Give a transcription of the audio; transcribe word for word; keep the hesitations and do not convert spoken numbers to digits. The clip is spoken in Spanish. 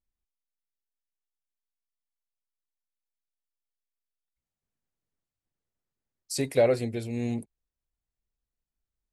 Sí, claro, siempre es un,